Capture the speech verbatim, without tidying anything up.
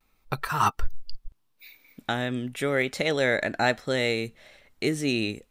a cop. I'm Jory Taylor, and I play Izzy,